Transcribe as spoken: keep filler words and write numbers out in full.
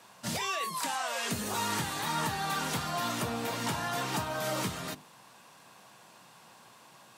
Good time.